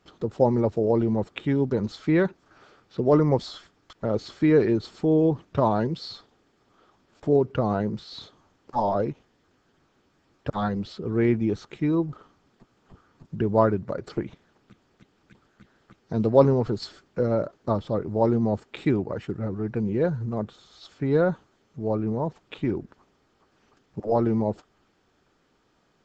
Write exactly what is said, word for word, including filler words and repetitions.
the formula for volume of cube and sphere. So volume of uh, sphere is four times four times pi times radius cube divided by three. And the volume of his uh, uh, sorry volume of cube, I should have written here, not sphere, volume of cube. Volume of